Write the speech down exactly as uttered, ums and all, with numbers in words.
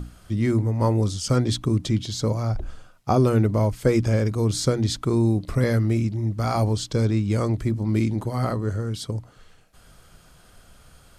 You, my mom was a Sunday school teacher, so I, I learned about faith. I had to go to Sunday school, prayer meeting, Bible study, young people meeting, choir rehearsal.